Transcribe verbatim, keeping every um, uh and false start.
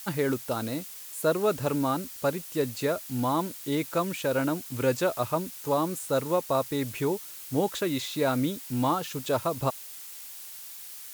ಹೇಳುತ್ತಾನೆ, ಸರ್ವಧರ್ಮಾನ್ ಪರಿತ್ಯಜ್ಯ ಮಾಂ ಏಕಂ ಶರಣಂ ವ್ರಜ ಅಹಂ ತ್ವಾಂ ಸರ್ವ ಪಾಪೇಭ್ಯೋ ಮೋಕ್ಷಯಿಷ್ಯಾಮಿ ಮಾ ಶುಚಃ ಭ.